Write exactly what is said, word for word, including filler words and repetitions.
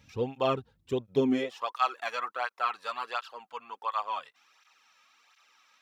সোমবার চোদ্দ মে সকাল এগারোটায় তার জানাজা সম্পন্ন করা হয়।